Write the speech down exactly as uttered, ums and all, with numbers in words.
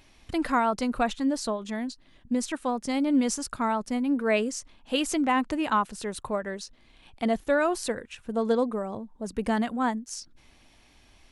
Captain Carlton questioned the soldiers. Mister Fulton and Missus Carlton and Grace hastened back to the officers' quarters, and a thorough search for the little girl was begun at once.